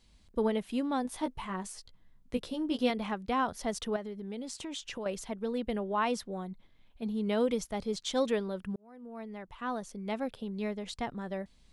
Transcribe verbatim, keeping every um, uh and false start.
But when a few months had passed, the king began to have doubts as to whether the minister's choice had really been a wise one, and he noticed that his children lived more and more in their palace and never came near their stepmother.